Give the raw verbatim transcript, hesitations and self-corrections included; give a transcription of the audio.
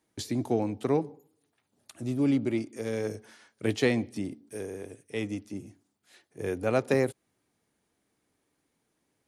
questo incontro di due libri eh, recenti eh, editi eh, dalla Terza.